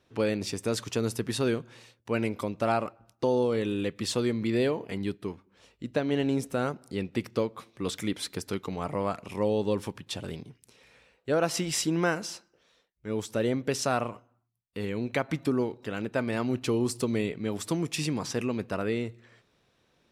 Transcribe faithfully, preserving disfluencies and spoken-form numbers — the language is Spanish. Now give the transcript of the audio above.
Pueden, si estás escuchando este episodio, pueden encontrar todo el episodio en video en YouTube. Y también en Insta y en TikTok los clips, que estoy como arroba Rodolfo Pichardini. Y ahora sí, sin más, me gustaría empezar eh, un capítulo que la neta me da mucho gusto. Me, me gustó muchísimo hacerlo, me tardé